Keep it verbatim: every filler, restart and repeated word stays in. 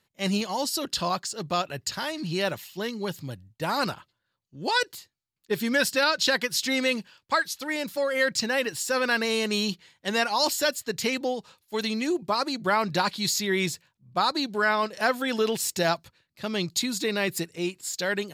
And he also talks about a time he had a fling with Madonna. What? If you missed out, check it streaming. Parts three and four air tonight at seven on A and E. And that all sets the table for the new Bobby Brown docuseries, Bobby Brown Every Little Step, coming Tuesday nights at eight, starting